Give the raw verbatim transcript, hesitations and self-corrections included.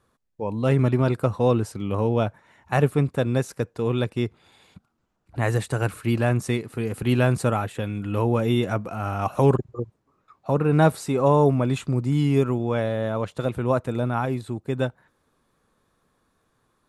والله ما ليه مالكة خالص، اللي هو عارف انت الناس كانت تقول لك ايه، انا عايز اشتغل فريلانس فري فريلانسر عشان اللي هو ايه ابقى حر، حر نفسي اه وماليش مدير و- واشتغل في الوقت اللي انا عايزه وكده.